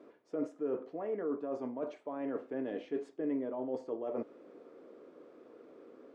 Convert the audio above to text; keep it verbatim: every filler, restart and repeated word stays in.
Since the planer does a much finer finish, it's spinning at almost eleven